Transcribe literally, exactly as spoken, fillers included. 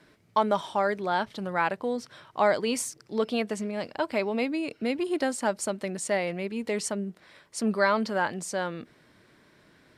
on the hard left and the radicals are at least looking at this and being like, okay, well, maybe maybe he does have something to say, and maybe there's some some ground to that and some